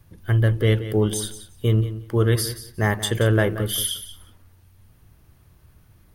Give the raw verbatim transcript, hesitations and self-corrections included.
Underpair pools in Puris Naturalibus.